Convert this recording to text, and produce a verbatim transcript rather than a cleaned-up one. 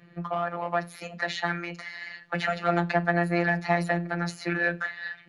arról, vagy szinte semmit, hogy hogy vannak ebben az élethelyzetben a szülők.